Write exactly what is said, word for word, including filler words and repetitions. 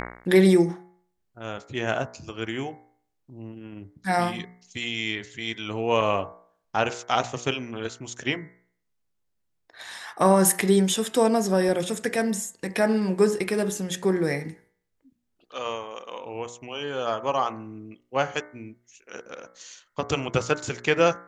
غير يو. آه فيها قتل غير يو. مم، في اه. في في اللي هو، عارف عارفة فيلم اسمه سكريم؟ اه سكريم شفته وانا صغيرة، شفت كام كام جزء كده بس مش كله يعني. آه هو اسمه ايه؟ عبارة عن واحد آه، قاتل متسلسل كده.